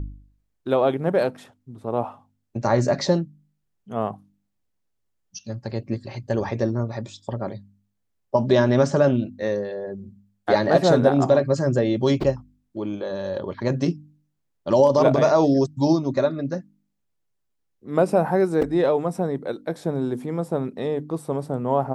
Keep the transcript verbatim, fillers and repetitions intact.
لو اجنبي اكشن بصراحه. انت عايز اكشن؟ اه. مش انت جيت لي في الحته الوحيده اللي انا ما بحبش اتفرج عليها. طب يعني مثلا آه، يعني مثلا اكشن ده بالنسبه لا. لك مثلا زي بويكا وال... والحاجات دي، اللي هو ضرب لا بقى وسجون وكلام من ده. مثلا حاجه زي دي، او مثلا يبقى الاكشن اللي فيه مثلا ايه قصه، مثلا ان هو